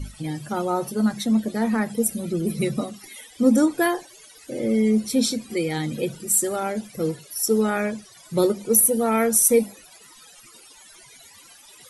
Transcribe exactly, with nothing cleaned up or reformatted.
Yani kahvaltıdan akşama kadar herkes noodle yiyor. Noodle da e, çeşitli yani etlisi var, tavuklusu var, balıklısı var, seb